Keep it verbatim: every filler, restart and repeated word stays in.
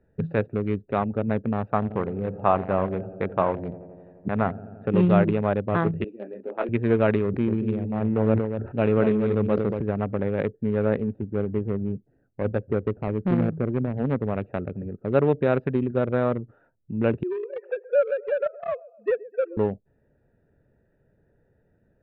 इस फैसलों की काम करना इतना आसान थोड़ी है, बाहर जाओगे क्या खाओगे, है ना। चलो गाड़ी हम्म। हमारे पास तो हाँ। ठीक है, नहीं तो हर किसी की गाड़ी होती भी नहीं है। मान लो अगर गाड़ी वाड़ी नहीं तो बस से जाना पड़ेगा, इतनी ज़्यादा इनसिक्योरिटीज होगी और धक्के वक्के खा के क्यों मेहनत हम्म। करके मैं हूँ ना तुम्हारा ख्याल रखने के लिए। अगर वो प्यार से डील कर रहा है और लड़की लो